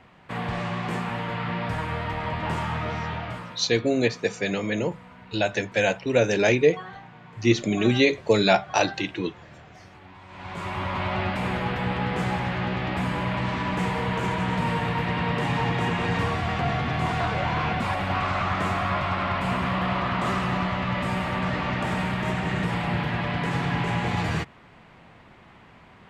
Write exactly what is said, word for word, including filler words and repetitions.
Según este fenómeno, la temperatura del aire disminuye con la altitud.